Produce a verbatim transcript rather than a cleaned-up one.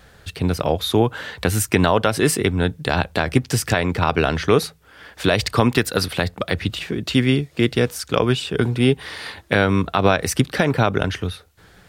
Ich kenne das auch so, dass es genau das ist eben. Ne? Da, da gibt es keinen Kabelanschluss. Vielleicht kommt jetzt, also vielleicht I P T V geht jetzt, glaube ich, irgendwie. Ähm, aber es gibt keinen Kabelanschluss.